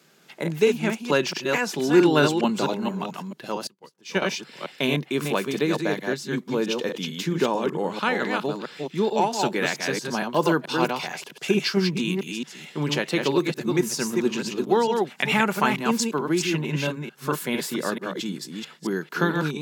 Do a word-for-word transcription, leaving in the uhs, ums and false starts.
And they have pledged as little as one dollar a month to help support the show. And if, like today's backers, you pledged at the two dollar or higher level, you'll also get access to my other podcast, Patron Deities, in which I take a look at the myths and religions of the world and how to find inspiration in them for fantasy R P Gs. We're currently